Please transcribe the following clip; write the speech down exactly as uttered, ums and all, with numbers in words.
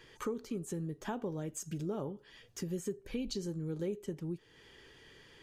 proteins and metabolites below to visit pages and related wikis.